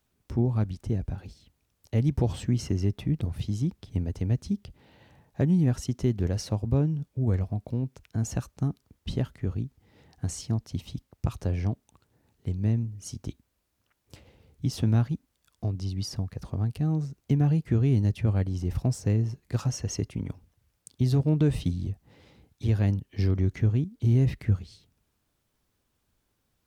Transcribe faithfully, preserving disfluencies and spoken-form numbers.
pour habiter à Paris. Elle y poursuit ses études en physique et mathématiques à l'université de la Sorbonne où elle rencontre un certain Pierre Curie, un scientifique partageant les mêmes idées. Ils se marient en dix-huit cent quatre-vingt-quinze et Marie Curie est naturalisée française grâce à cette union. Ils auront deux filles, Irène Joliot-Curie et Ève Curie.